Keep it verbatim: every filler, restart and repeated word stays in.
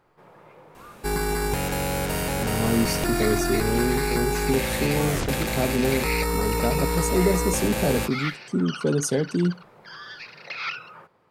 Mas então esse é um fluxo complicado, né? Mas dá, dá pra sair dessa assim, cara. Acredito que vai dar certo e